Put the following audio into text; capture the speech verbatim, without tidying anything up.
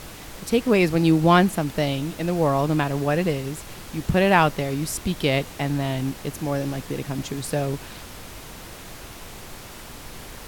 The takeaway is when you want something in the world, no matter what it is, you put it out there, you speak it, and then it's more than likely to come true. So